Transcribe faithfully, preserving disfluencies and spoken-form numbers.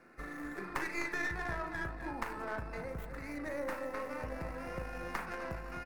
Exprimer